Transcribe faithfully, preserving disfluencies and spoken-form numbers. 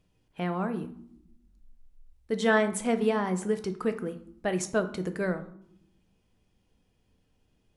How are you?" The giant's heavy eyes lifted quickly, but he spoke to the girl.